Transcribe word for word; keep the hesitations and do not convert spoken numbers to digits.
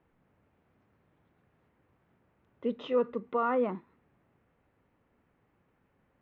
ты че тупая